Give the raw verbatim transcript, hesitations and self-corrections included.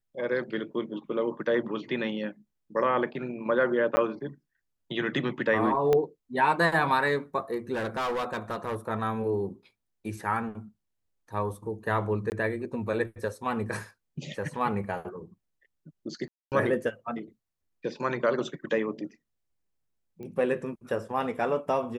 अरे बिल्कुल बिल्कुल, अब वो पिटाई भूलती नहीं है। बड़ा लेकिन मजा भी आया था उस दिन, यूनिटी में पिटाई हुई हाँ थी। वो याद है, हमारे प- एक लड़का हुआ करता था, उसका नाम वो ईशान था। उसको क्या बोलते थे आगे कि तुम पहले चश्मा निकाल, चश्मा निकालो। उसकी चश्मा पहले चश्मा निकाल, चश्मा निकाल के उसकी पिटाई होती थी। पहले तुम चश्मा निकालो तब